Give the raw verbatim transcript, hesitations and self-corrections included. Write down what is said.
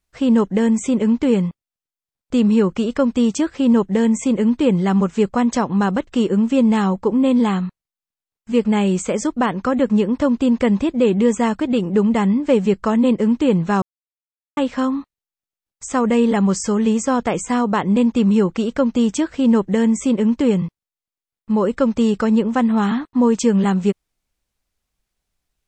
Khi nộp đơn xin ứng tuyển. Tìm hiểu kỹ công ty trước khi nộp đơn xin ứng tuyển là một việc quan trọng mà bất kỳ ứng viên nào cũng nên làm. Việc này sẽ giúp bạn có được những thông tin cần thiết để đưa ra quyết định đúng đắn về việc có nên ứng tuyển vào hay không. Sau đây là một số lý do tại sao bạn nên tìm hiểu kỹ công ty trước khi nộp đơn xin ứng tuyển. Mỗi công ty có những văn hóa, môi trường làm việc